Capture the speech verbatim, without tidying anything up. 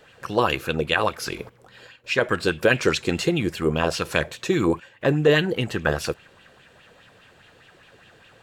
life in the galaxy. Shepard's adventures continue through Mass Effect two and then into Mass Effect